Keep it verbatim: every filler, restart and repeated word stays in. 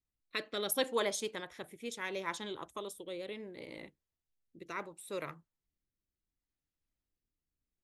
حتى لا صيف ولا شتاء ما تخففيش عليها، عشان الأطفال الصغيرين بيتعبوا بسرعة.